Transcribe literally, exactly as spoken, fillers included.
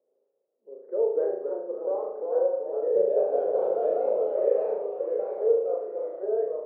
Let's go, Ben. That's the Bronx.